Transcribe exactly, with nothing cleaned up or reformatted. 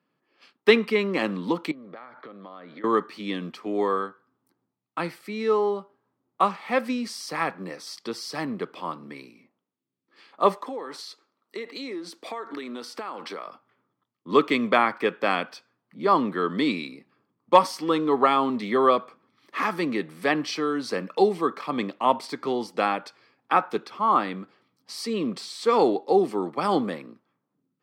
Thinking and looking back on my European tour, I feel a heavy sadness descend upon me. Of course, it is partly nostalgia, looking back at that younger me, bustling around Europe, having adventures and overcoming obstacles that, at the time, seemed so overwhelming.